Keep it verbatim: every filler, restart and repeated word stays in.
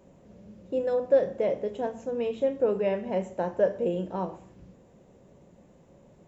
he noted that the transformation programme has started paying off